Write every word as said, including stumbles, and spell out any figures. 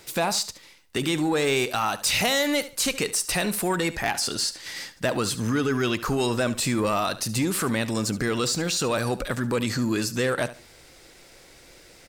Fest. They gave away uh, ten tickets, ten four-day passes. That was really, really cool of them to uh, to do for Mandolins and Beer listeners. So I hope everybody who is there at